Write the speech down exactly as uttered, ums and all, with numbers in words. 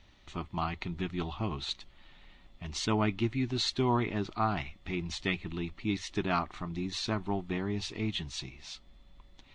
of my convivial host, and so I give you the story as I painstakingly pieced it out from these several various agencies.